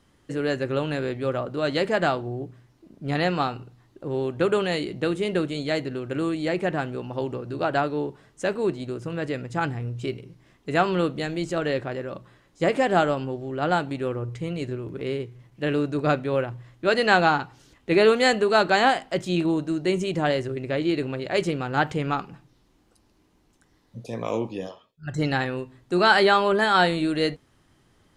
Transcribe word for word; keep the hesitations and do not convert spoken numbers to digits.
ဆိုတဲ့စကားလုံးနဲ့ပဲပြောတာသူကရိုက်ခတ်တာကိုညာထဲမှာဟိုဒုတ်ဒုတ်နဲ့ဒုတ်ချင်းဒုတ်ချင်းရိုက်တယ်လို့ဒီလိုရိုက်ခတ်တာမျိုးမဟုတ်တော့သူကဒါကိုစက်ကူကြီးလို့ဆုံးဖြတ်ချက်မချနိုင်ဘူးဖြစ်နေတယ်ဒါကြောင့်မလို့ပြန်ပြီးလျှောက်တဲ့အခါကျတော့ရိုက်ခတ်တာတော့မဟုတ်ဘူးလာလာပြီးတော့ထင်းနေသလိုပဲဒါလို့သူကပြောတာပြောချင်တာကတကယ်လို့မြန်သူကကာယအကြည်ကိုသူသိသိထားတယ်ဆိုရင်ဒီကြီးဒီကမကြီးအဲ့အချိန်မှာလာထင်မှမလားမထင်ပါဘူးဗျာမထင်နိုင်ဘူးသူကအယောင်ကိုလှမ်းအာရုံယူတယ်